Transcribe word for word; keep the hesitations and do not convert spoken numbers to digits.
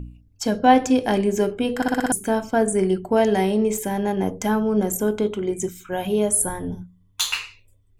Chapati alizopika Mustafa zilikuwa laini sana na tamu na sote tulizifurahia sana.